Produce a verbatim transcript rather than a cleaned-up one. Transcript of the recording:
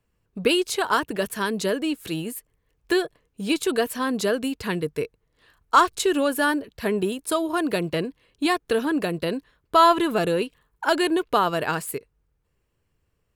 بیٚیہِ چھِ اَتھ گژھان جلدی فریز تہٕ یہِ چھُ گژھان جلدی ٹھنٛڈٕ تہِ۔ اَتھ چھِ روزان ٹھنٛڈی ژوٚوُہن گنٹن یا ترٕٛہن گنٹن پاورٕ ورٲے اگر نہٕ پاور آسہِ۔